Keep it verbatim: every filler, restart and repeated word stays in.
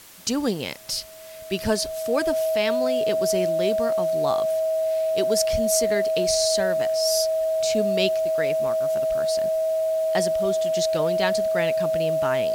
doing it, because for the family, it was a labor of love. It was considered a service to make the grave marker for the person, as opposed to just going down to the granite company and buying it.